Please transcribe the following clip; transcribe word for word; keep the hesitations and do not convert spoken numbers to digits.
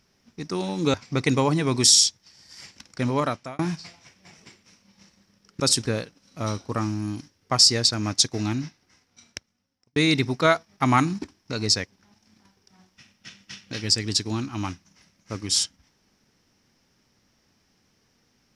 Itu enggak, bagian bawahnya bagus, bagian bawah rata. Atas juga uh, kurang pas ya sama cekungan, tapi dibuka aman, nggak gesek, nggak gesek di cekungan, aman, bagus.